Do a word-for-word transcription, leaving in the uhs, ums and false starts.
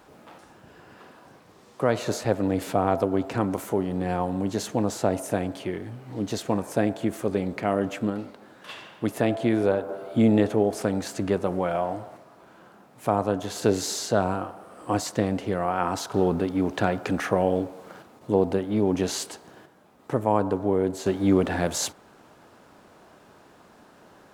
Gracious Heavenly Father, we come before you now and we just want to say thank you. We just want to thank you for the encouragement. We thank you that you knit all things together well. Father, just as uh, I stand here, I ask, Lord, that you will take control. Lord, that you will just provide the words that you would have spoken.